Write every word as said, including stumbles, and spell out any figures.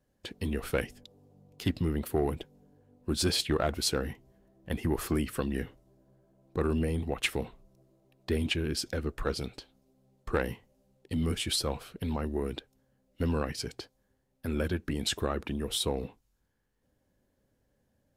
in your faith. Keep moving forward. Resist your adversary, and he will flee from you. But remain watchful. Danger is ever present. Pray, immerse yourself in my word, memorize it, and let it be inscribed in your soul.